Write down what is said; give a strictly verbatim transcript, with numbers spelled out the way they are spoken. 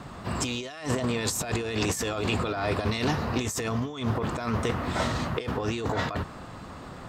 actividades de aniversario del Liceo Agrícola de Canela, liceo muy importante. He podido compartir